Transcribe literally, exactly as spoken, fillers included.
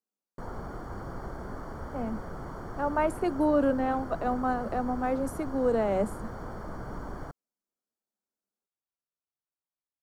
É. É o mais seguro, né, um é uma é uma margem segura essa.